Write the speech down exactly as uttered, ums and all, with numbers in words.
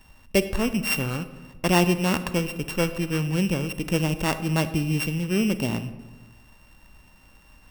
Beg pardon, sir, but I did not close the trophy room windows because I thought you might be using the room again.